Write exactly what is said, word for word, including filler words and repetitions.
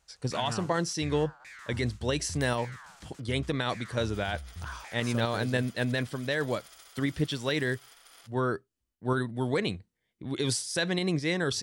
because Austin Barnes single against Blake Snell, yanked him out because of that. And you so know, crazy. and then and then from there, what three pitches later, we're we're we're winning. It was seven innings in or